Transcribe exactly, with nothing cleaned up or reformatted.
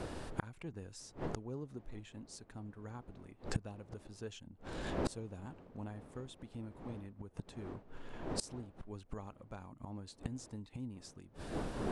After this, the will of the patient succumbed rapidly to that of the physician, so that, when I first became acquainted with the two, sleep was brought about almost instantaneously.